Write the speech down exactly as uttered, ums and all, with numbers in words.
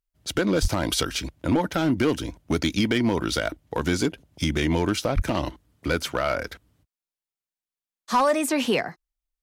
Spend less time searching and more time building with the eBay Motors app or visit ebay motors dot com. Let's ride. Holidays are here,